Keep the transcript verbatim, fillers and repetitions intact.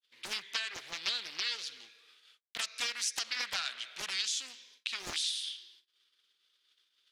do Império Romano mesmo para ter estabilidade. Por isso que os